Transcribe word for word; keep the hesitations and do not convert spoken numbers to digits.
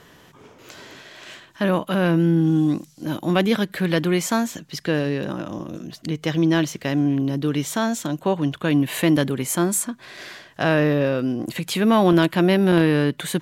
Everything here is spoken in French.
Alors, euh, on va dire que l'adolescence, puisque euh, les terminales, c'est quand même une adolescence encore, ou en tout cas une fin d'adolescence. Euh, effectivement, on a quand même euh, tout ce